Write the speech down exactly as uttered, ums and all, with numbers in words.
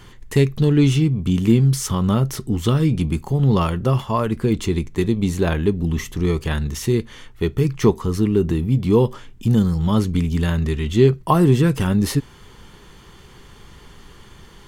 Teknoloji, bilim, sanat, uzay gibi konularda harika içerikleri bizlerle buluşturuyor kendisi ve pek çok hazırladığı video inanılmaz bilgilendirici. Ayrıca kendisi